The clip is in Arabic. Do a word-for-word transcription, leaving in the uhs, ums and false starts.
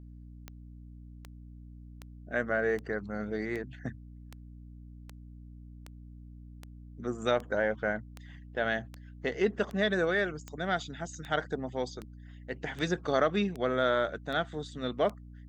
عيب عليك يا ابن الغيين. بالظبط، ايوه فاهم. تمام. هي ايه التقنية اليدوية اللي بستخدمها عشان احسن حركة المفاصل؟ التحفيز الكهربي ولا التنفس من البطن